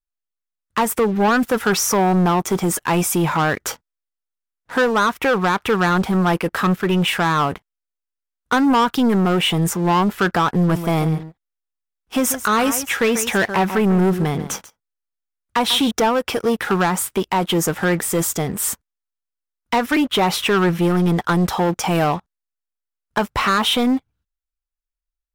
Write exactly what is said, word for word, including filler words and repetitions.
as the warmth of her soul melted his icy heart. Her laughter wrapped around him like a comforting shroud, unlocking emotions long forgotten within. His, his eyes, eyes traced her every movement, movement, as she delicately caressed the edges of her existence, every gesture revealing an untold tale of passion,